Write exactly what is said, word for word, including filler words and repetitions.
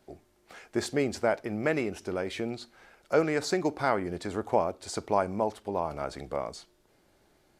This means that in many installations, only a single power unit is required to supply multiple ionising bars.